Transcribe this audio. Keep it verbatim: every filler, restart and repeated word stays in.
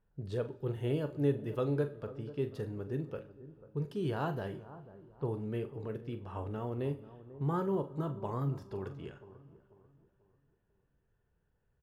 जब उन्हें अपने दिवंगत पति के जन्मदिन पर उनकी याद आई, तो उनमें उमड़ती भावनाओं ने मानो अपना बांध तोड़ दिया।